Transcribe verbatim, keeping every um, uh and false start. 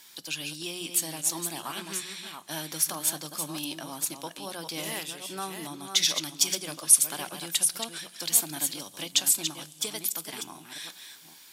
pretože jej dcera zomrela, dostala sa do komy vlastne po pôrode. No, no, no, čiže ona deväť rokov sa stará o dievčatko, ktoré sa narodilo predčasne, malo deväťsto gramov.